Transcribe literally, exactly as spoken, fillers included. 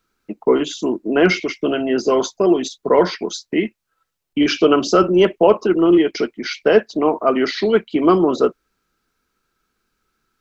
i koji su nešto što nam je zaostalo iz prošlosti i što nam sad nije potrebno ili je čak i štetno, ali još uvek imamo za